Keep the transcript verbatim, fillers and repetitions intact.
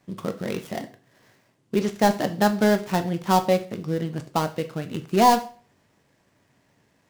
Incorporation. We discussed a number of timely topics, including the spot Bitcoin E T F,